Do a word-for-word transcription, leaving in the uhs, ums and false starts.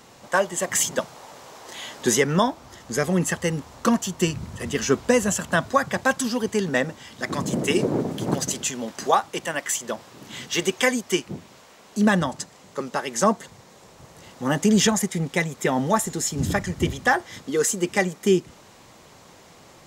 des accidents. Deuxièmement, nous avons une certaine quantité, c'est-à-dire je pèse un certain poids qui n'a pas toujours été le même. La quantité qui constitue mon poids est un accident. J'ai des qualités immanentes, comme par exemple, mon intelligence est une qualité en moi, c'est aussi une faculté vitale, mais il y a aussi des qualités